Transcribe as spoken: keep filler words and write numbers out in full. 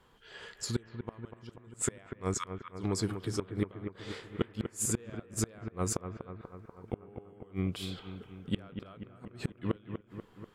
Zudem war meine Stimme sehr anders, also muss ich wirklich sagen, wirklich sehr, sehr anders. Und ja, da habe ich halt über